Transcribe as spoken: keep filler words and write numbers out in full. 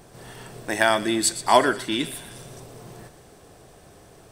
They have these outer teeth